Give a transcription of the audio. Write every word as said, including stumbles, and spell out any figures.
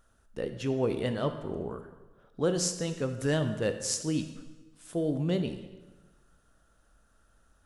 that joy and uproar. Let us think of them that sleep, full many.